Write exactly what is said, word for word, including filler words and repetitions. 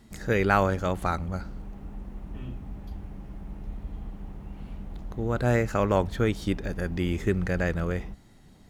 เคยเล่าให้เขาฟังปะกูว่าถ้าให้เขาลองช่วยคิดอาจจะดีขึ้นก็ได้นะเว้ย